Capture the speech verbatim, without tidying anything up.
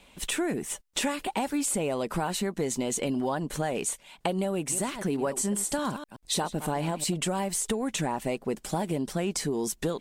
Truth. Track every sale across your business in one place and know exactly what's in stock. Shopify helps you drive store traffic with plug-and-play tools built